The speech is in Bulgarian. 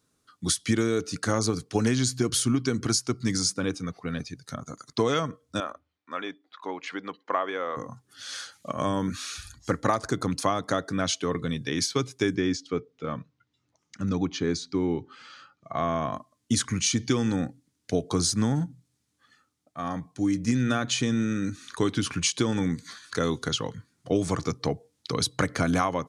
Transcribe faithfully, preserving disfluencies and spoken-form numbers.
го спира да ти казва, понеже сте абсолютен престъпник, застанете на коленете и така нататък. Той е, нали, такова очевидно правя а, препратка към това как нашите органи действат. Те действат а, много често а, изключително показно, а, по един начин, който е изключително, как да го кажа, over the top, т.е. прекаляват